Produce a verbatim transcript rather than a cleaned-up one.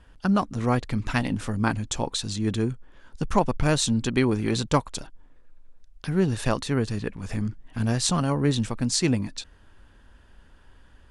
I'm not the right companion for a man who talks as you do. The proper person to be with you is a doctor." I really felt irritated with him, and I saw no reason for concealing it.